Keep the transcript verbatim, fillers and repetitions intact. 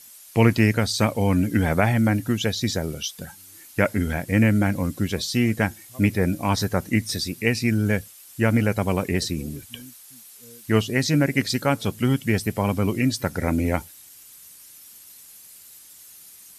Politiikassa on yhä vähemmän kyse sisällöstä, ja yhä enemmän on kyse siitä, miten asetat itsesi esille ja millä tavalla esiinnyt. Jos esimerkiksi katsot lyhytviestipalvelu Instagramia,